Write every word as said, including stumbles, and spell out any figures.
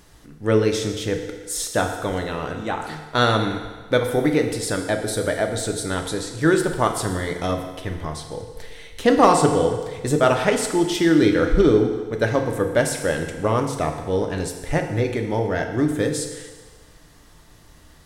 relationship stuff going on. Yeah. Um, but before we get into some episode by episode synopsis, here's the plot summary of Kim Possible. Kim Possible is about a high school cheerleader who, with the help of her best friend, Ron Stoppable, and his pet naked mole rat, Rufus,